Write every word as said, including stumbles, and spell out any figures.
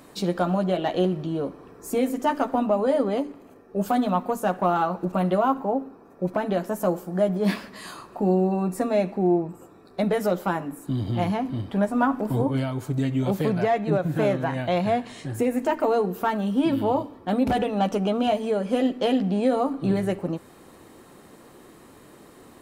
shirika moja la L D O. Siwezi taka kwamba wewe ufanye makosa kwa upande wako, upande wa sasa ufugaji kuseme ku embezzle funds. Mm -hmm. Ehe, mm -hmm. tunasema ufu, uh, yeah, ufujaji wa fedha. Ufujaji wa fedha. yeah. Ehe. Yeah. Siwezi taka wewe ufanye hivyo, mm -hmm. na mimi bado ninategemea hiyo L D O iweze kuni